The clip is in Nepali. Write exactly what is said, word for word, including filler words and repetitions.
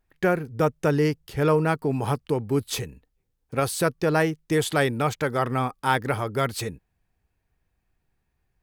दत्तले खेलौनाको महत्त्व बुझ्छिन् र सत्यलाई त्यसलाई नष्ट गर्न आग्रह गर्छिन्।